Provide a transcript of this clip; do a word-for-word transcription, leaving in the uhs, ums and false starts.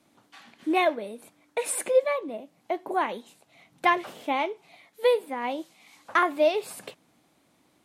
newydd ysgrifennu y gwaith darllen fyddai addysg